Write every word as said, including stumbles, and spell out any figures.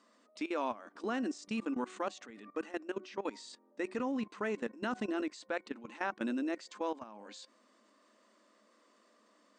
D R Glenn and Steven were frustrated but had no choice. They could only pray that nothing unexpected would happen in the next twelve hours.